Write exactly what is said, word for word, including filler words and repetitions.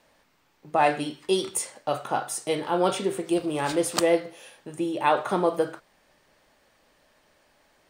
by the Eight of Cups. And I want you to forgive me. I misread the outcome of the